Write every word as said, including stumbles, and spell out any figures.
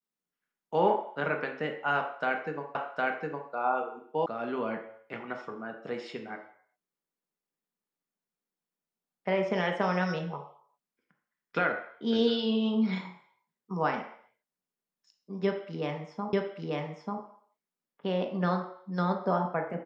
O de repente adaptarte con, adaptarte con cada grupo, cada lugar, es una forma de traicionar. Traicionarse a uno mismo. Claro, eso. Y bueno, yo pienso, yo pienso que no, no en todas partes